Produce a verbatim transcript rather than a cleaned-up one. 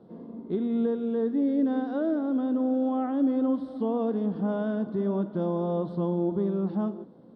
إلا الذين آمنوا وعملوا الصالحات وتواصوا بالحق